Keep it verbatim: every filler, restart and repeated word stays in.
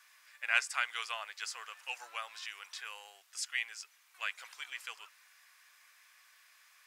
And as time goes on, it just sort of overwhelms you until the screen is like completely filled with